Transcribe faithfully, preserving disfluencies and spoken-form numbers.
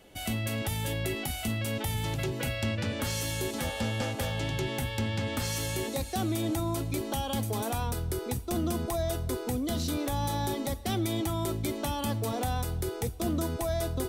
Ya camino Quitaracuara, mi tundu pues tu cuña shira. Ya camino Quitaracuara, mi tundu pues tu